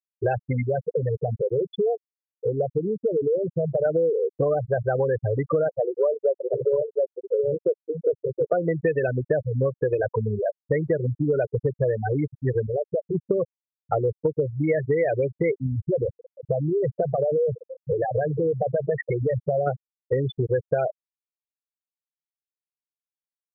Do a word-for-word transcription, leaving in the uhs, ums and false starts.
la actividad en el campo. De hecho, en la provincia de León se han parado todas las labores agrícolas, al igual que principalmente de la mitad norte de la comunidad. Se ha interrumpido la cosecha de maíz y remolacha justo a los pocos días de haberse iniciado. También está parado el arranque de patatas que ya estaba en su recta